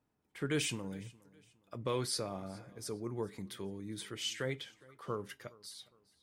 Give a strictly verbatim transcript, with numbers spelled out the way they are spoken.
Traditionally, a bow saw is a woodworking tool used for straight or curved cuts.